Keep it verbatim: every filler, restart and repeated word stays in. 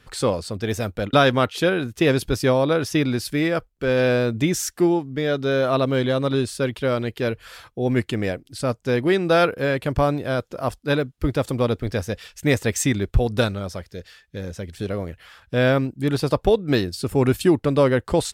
också, som till exempel live-matcher, tv-specialer, sillysvep, eh, disco med eh, alla möjliga analyser, kröniker och mycket mer. Så att eh, gå in där, eh, kampanj at aft- eller .aftonbladet punkt se snedstreck sillypodden, har jag sagt det eh, säkert fyra gånger. Eh, vill du sätta PodMe så får du fjorton dagar kost